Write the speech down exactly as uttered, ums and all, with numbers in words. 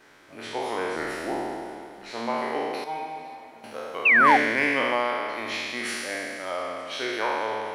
Gesprochen werd voor, ze maken op van neem maar initiatief en uh, steun je hand